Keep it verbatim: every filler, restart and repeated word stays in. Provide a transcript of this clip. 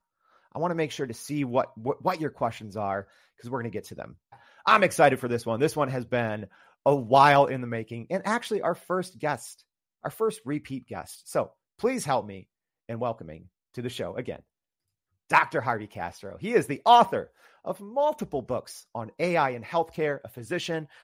I want to make sure to see what, what, what your questions are, because we're going to get to them. I'm excited for this one. This one has been a while in the making, and actually our first guest, our first repeat guest. So please help me in welcoming to the show again, Doctor Harvey Castro. He is the author of multiple books on A I in healthcare, a physician,